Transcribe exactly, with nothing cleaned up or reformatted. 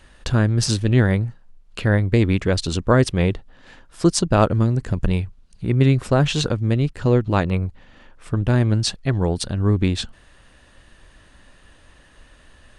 Time Missus Veneering, carrying baby dressed as a bridesmaid, flits about among the company, emitting flashes of many-colored lightning from diamonds, emeralds, and rubies.